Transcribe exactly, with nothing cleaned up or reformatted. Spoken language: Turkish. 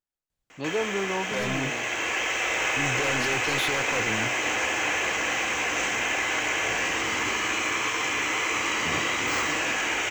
Neden böyle oldu? Ben, ben zaten şey yaparım ya.